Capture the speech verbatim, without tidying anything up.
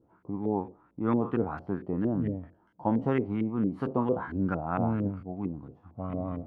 그리고 이런 것들을 봤을 때는 예. 검찰의 개입은 있었던 것 아닌가 음. 이렇게 보고 있는 거죠. 아.